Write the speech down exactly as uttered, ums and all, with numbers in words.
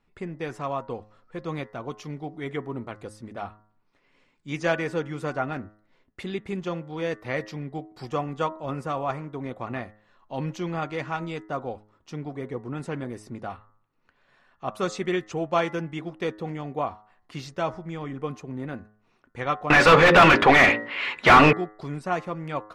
핀 대사와도 회동했다고 중국 외교부는 밝혔습니다. 이 자리에서 류 사장은 필리핀 정부의 대중국 부정적 언사와 행동에 관해 엄중하게 항의했다고 중국 외교부는 설명했습니다. 앞서 십일 조 바이든 미국 대통령과 기시다 후미오 일본 총리는 백악관에서 회담을 통해 양국 군사협력